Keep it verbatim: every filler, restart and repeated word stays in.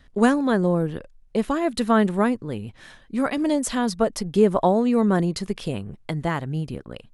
"Well, my lord, if I have divined rightly, your eminence has but to give all your money to the king, and that immediately."